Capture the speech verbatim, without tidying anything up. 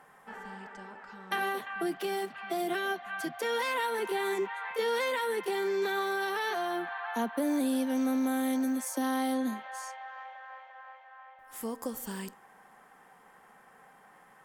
I would give it all to do it all again, do it all again. Oh, I believe in my mind in the silence. Vocal Fight.